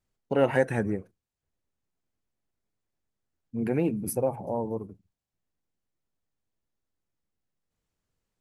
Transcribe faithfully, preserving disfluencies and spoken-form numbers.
اتفرج على حاجات هاديه. جميل بصراحه اه برضه.